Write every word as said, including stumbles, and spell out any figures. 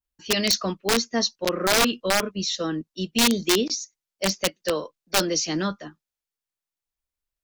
Canciones compuestas por Roy Orbison y Bill Dees, excepto donde se anota.